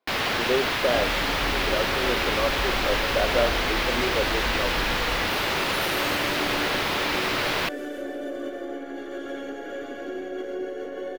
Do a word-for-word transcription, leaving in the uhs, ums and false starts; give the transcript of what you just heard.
Today's tag is writing a synopsis of Tata's recently published novel.